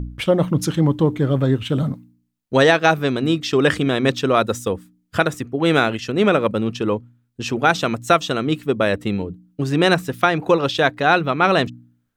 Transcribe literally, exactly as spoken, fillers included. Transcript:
שאנחנו צריכים אותו כרב העיר שלנו. הוא היה רב ומנהיג שהולך עם האמת שלו עד הסוף. אחד הסיפורים הראשונים על הרבנות שלו, זה שהוא ראה שהמצב של המקווה בעייתי מאוד. הוא זימן אספה עם כל ראשי הקהל ואמר להם,